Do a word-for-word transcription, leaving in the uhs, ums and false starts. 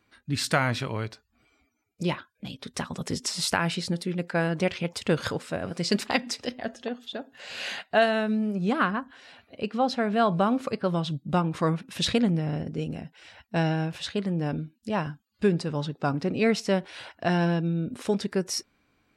die stage ooit? Ja, nee, totaal. Dat is, de stage is natuurlijk uh, dertig jaar terug. Of uh, wat is het, vijfentwintig jaar terug of zo. Um, ja, ik was er wel bang voor. Ik was bang voor verschillende dingen. Uh, verschillende, ja, punten was ik bang. Ten eerste um, vond ik het